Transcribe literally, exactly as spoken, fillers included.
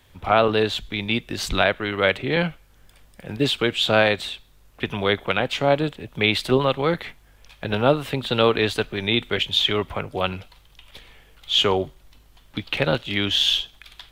compile this. We need this library right here. And this website didn't work when I tried it. It may still not work. And another thing to note is that we need version zero point one. So we cannot use